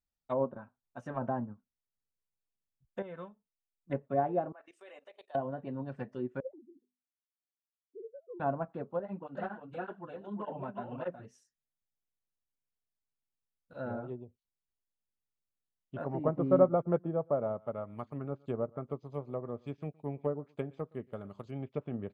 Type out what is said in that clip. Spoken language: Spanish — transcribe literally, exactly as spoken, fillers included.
la otra, hace más daño. Pero después hay armas diferentes que cada una tiene un efecto diferente. Armas que puedes encontrar yendo por el mundo o matando jefes. Ya, ya, ya. ¿Y como así, cuántas sí. horas le has metido para, para más o menos llevar tantos esos logros? Sí es un, un juego extenso que, que a lo mejor sí necesitas invertir.